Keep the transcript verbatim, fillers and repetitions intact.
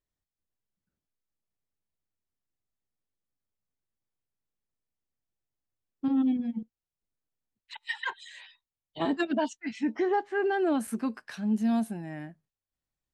うーん。いや、でも確かに複雑なのはすごく感じますね。